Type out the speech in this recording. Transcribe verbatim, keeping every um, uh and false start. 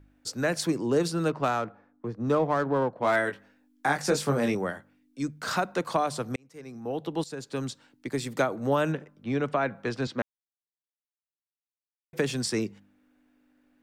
NetSuite lives in the cloud with no hardware required, access from anywhere. You cut the cost of maintaining multiple systems because you've got one unified business efficiency.